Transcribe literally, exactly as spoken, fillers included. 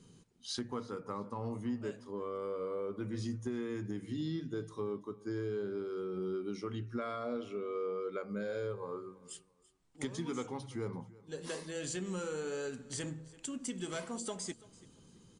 C'est quoi, t'as, t'as, t'as envie d'être, euh, de visiter des villes, d'être côté euh, de jolies plages, euh, la mer euh, quel ouais, type de vacances tu aimes? la, la, la, J'aime, euh, j'aime tout type de vacances tant que c'est